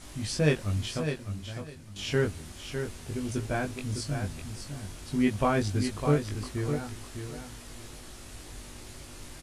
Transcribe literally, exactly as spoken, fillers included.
You said unshelled, surely, surely, that it was a bad concern. So we advised this clerk to clear out.